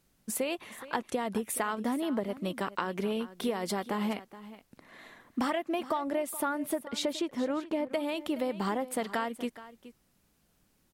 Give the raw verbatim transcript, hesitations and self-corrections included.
से अत्यधिक सावधानी बरतने का आग्रह किया जाता है। भारत में कांग्रेस सांसद शशि थरूर कहते हैं कि वे भारत सरकार की